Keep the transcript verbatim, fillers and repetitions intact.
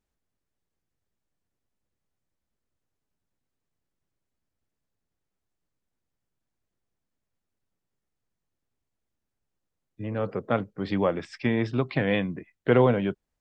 Y no, total, pues igual, es que es lo que vende. Pero bueno, yo